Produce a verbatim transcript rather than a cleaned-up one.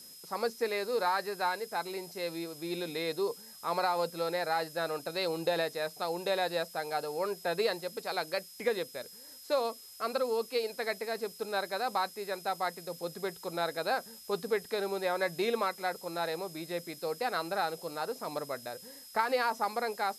సమస్య లేదు, రాజధాని తరలించే వీలు లేదు, అమరావతిలోనే రాజధాని ఉంటుంది, ఉండేలా చేస్తాం, ఉండేలా చేస్తాం కాదు ఉంటుంది అని చెప్పి చాలా గట్టిగా చెప్పారు. సో అందరూ ఓకే, ఇంత గట్టిగా చెప్తున్నారు కదా, భారతీయ జనతా పార్టీతో పొత్తు పెట్టుకున్నారు కదా, పొత్తు పెట్టుకునే ముందు ఏమైనా డీల్ మాట్లాడుకున్నారేమో బీజేపీ తోటి అని అందరూ అనుకున్నారు, సంబరపడ్డారు. కానీ ఆ సంబరం కాస్త